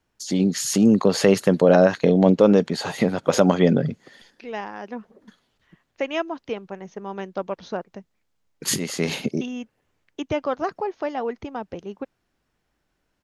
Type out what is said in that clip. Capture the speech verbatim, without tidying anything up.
cinco o seis temporadas, que un montón de episodios nos pasamos viendo ahí. Claro. Teníamos tiempo en ese momento, por suerte. Sí, sí. ¿Y, y te acordás cuál fue la última película